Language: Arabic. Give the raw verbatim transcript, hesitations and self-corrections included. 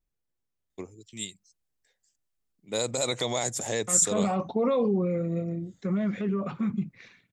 كرة اتنين. ده ده رقم واحد في حياتي هتفرج الصراحة. على الكورة وتمام، حلو قوي.